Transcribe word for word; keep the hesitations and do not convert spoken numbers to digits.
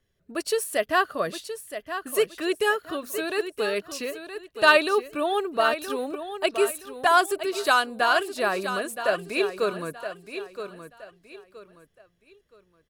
بہٕ چھُس سٮ۪ٹھاہ خۄش ز کۭتیٛاہ خوبصورت پٲٹھۍ چھ ٹایلو پرٛون باتھ روم أکس تازٕ تہٕ شاندار جایہ منٛز تبدیل کوٚرمت۔